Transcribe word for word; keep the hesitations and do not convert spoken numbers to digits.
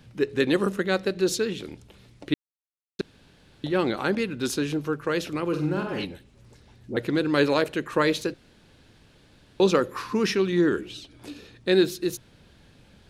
They never forgot that decision. Young, I made a decision for Christ when I was nine. I committed my life to Christ. Those are crucial years. And it's, it's